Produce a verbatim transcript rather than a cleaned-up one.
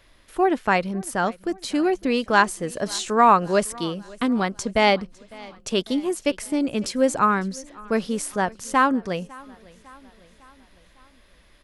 fortified himself with two or three glasses of strong whiskey, and went to bed, taking his vixen into his arms, where he slept soundly.